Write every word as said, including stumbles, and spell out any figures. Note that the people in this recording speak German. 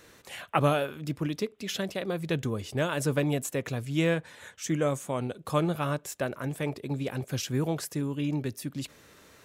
Aber die Politik, die scheint ja immer wieder durch, ne? Also wenn jetzt der Klavierschüler von Konrad dann anfängt, irgendwie an Verschwörungstheorien bezüglich